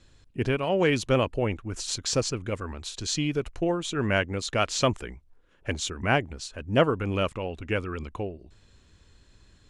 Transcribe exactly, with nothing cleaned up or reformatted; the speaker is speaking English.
It had always been a point with successive governments to see that poor Sir Magnus got something, and Sir Magnus had never been left altogether in the cold.